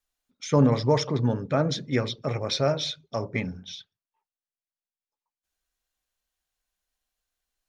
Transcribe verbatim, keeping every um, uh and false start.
Són els boscos montans i els herbassars alpins.